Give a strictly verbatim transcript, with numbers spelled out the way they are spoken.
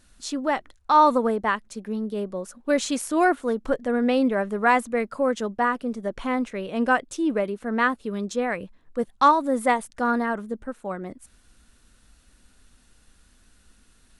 She wept all the way back to Green Gables, where she sorrowfully put the remainder of the raspberry cordial back into the pantry and got tea ready for Matthew and Jerry, with all the zest gone out of the performance.